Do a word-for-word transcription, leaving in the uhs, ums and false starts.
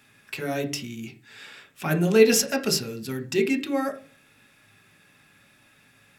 Care I T. Find the latest episodes or dig into our